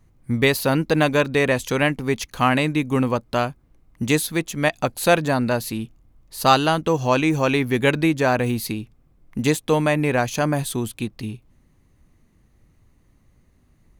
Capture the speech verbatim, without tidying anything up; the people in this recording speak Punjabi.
ਬੇਸੰਤ ਨਗਰ ਦੇ ਰੈਸਟੋਰੈਂਟ ਵਿੱਚ ਖਾਣੇ ਦੀ ਗੁਣਵੱਤਾ, ਜਿਸ ਵਿੱਚ ਮੈਂ ਅਕਸਰ ਜਾਂਦਾ ਸੀ, ਸਾਲਾਂ ਤੋਂ ਹੌਲੀ ਹੌਲੀ ਵਿਗੜਦੀ ਜਾ ਰਹੀ ਸੀ, ਜਿਸ ਤੋਂ ਮੈਂ ਨਿਰਾਸ਼ਾ ਮਹਿਸੂਸ ਕੀਤੀ।